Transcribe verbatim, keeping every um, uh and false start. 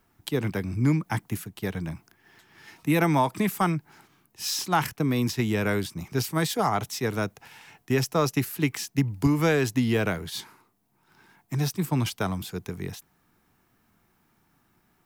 verkeerde ding, noem ek die verkeerde ding. Die Here maak nie van slegte mense heroes nie. Dis vir my so hartseer dat deesdae is die flieks, die boewe is die heroes. En dis nie veronderstel om so te wees.